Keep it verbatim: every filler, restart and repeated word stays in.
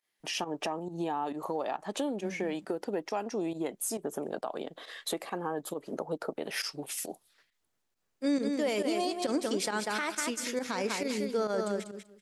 上的张译啊、于和伟啊，他真的就是一个特别专注于演技的这么一个导演，所以看他的作品都会特别的舒服。嗯，对，因为整体上他其实还是一个就是